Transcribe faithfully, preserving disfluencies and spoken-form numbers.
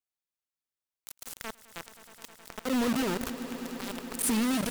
ಮೊದಲು